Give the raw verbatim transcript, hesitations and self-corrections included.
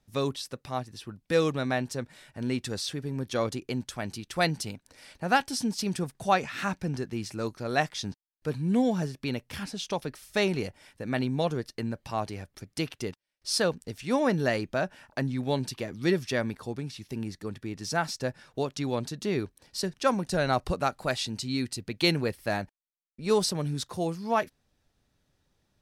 vote as the party that would build momentum and lead to a sweeping majority in twenty twenty. Now, that doesn't seem to have quite happened at these local elections, but nor has it been a catastrophic failure that many moderates in the party have predicted. So, if you're in Labour and you want to get rid of Jeremy Corbyn because you think he's going to be a disaster, what do you want to do? So, John McTernan, I'll put that question to you to begin with then. You're someone who's called right